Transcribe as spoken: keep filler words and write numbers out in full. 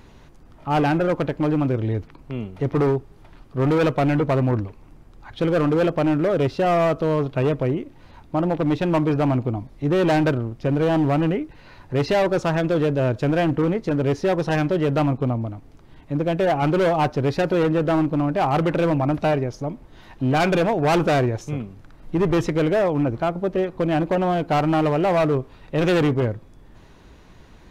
ఆ ల్యాండర్ ఒక టెక్నాలజీ మన దగ్గర లేదు. ఎప్పుడు రెండు వేల పన్నెండు పదమూడులో యాక్చువల్గా రెండు వేల పన్నెండులో రష్యాతో టైఅప్ అయ్యి మనం ఒక మిషన్ పంపిద్దాం అనుకున్నాం. ఇదే ల్యాండర్ చంద్రయాన్ వన్ని రష్యా ఒక సహాయంతో చేద్దాం, చంద్రయాన్ టూని చంద్ర రష్యా ఒక సహాయంతో చేద్దాం అనుకున్నాం మనం. ఎందుకంటే అందులో ఆ రష్యాతో ఏం చేద్దాం అనుకున్నాం అంటే ఆర్బిటర్ ఏమో మనం తయారు చేస్తాం, ల్యాండర్ ఏమో వాళ్ళు తయారు చేస్తాం. ఇది బేసికల్గా ఉన్నది. కాకపోతే కొన్ని అనుకోని కారణాల వల్ల వాళ్ళు వెనక జరిగిపోయారు.